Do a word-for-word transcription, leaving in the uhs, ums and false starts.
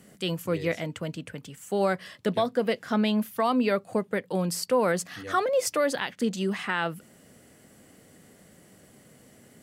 for yes. year-end twenty twenty-four, the bulk yep. of it coming from your corporate-owned stores. Yep. How many stores actually do you have